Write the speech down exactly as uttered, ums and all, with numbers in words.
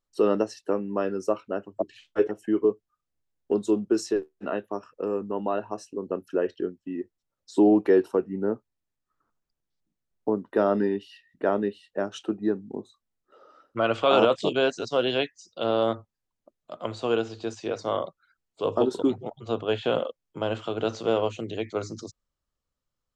sondern dass ich dann meine Sachen einfach wirklich weiterführe und so ein bisschen einfach äh, normal hustle und dann vielleicht irgendwie so Geld verdiene und gar nicht, gar nicht erst studieren muss. Meine Frage dazu Aber wäre jetzt erstmal direkt, äh, I'm sorry, dass ich das hier erstmal so alles abrupt gut. un- unterbreche. Meine Frage dazu wäre aber schon direkt, weil es interessiert.